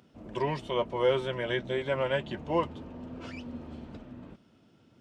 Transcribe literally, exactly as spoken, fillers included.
društvo da povezujem ili da idem na neki put.